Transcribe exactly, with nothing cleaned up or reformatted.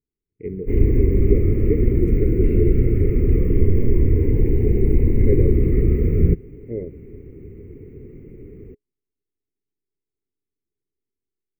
انه